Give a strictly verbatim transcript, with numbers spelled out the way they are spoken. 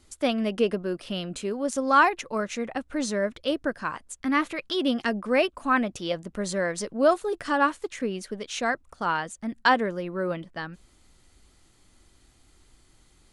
thing the Gigaboo came to was a large orchard of preserved apricots, and after eating a great quantity of the preserves, it willfully cut off the trees with its sharp claws and utterly ruined them.